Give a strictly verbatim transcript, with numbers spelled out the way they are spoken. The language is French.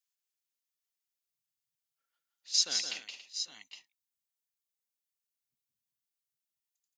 cinq, cinq.